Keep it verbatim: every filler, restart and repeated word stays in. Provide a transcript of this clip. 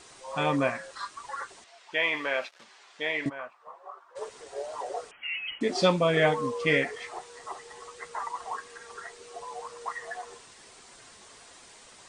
IMAX. Game Master. Game Master. Get somebody I can catch.